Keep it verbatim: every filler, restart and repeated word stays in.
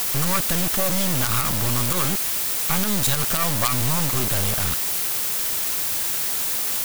ᱱᱚᱣᱟ ᱛᱟᱹᱞᱤᱠᱟ ᱨᱮ ᱱᱟᱦᱟᱜ ᱵᱚᱱᱚᱫᱚᱞ ᱟᱱᱟᱜ ᱡᱷᱟᱞᱠᱟᱣ ᱵᱟᱝ ᱦᱚᱸ ᱦᱩᱭ ᱫᱟᱲᱮᱭᱟᱜᱼᱟ।